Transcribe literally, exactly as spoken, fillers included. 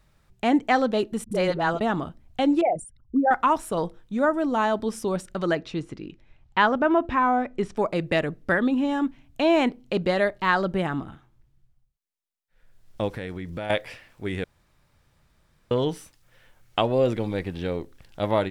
and elevate the state of Alabama. And yes, we are also your reliable source of electricity. Alabama Power is for a better Birmingham and a better Alabama. Okay, we back. We have bills. I was gonna make a joke. I've already